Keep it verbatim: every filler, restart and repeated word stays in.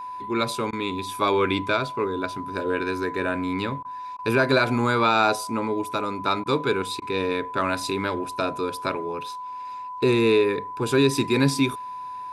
películas son mis favoritas porque las empecé a ver desde que era niño. Es verdad que las nuevas no me gustaron tanto, pero sí que, pero aún así me gusta todo Star Wars. Eh, pues oye, si tienes hijos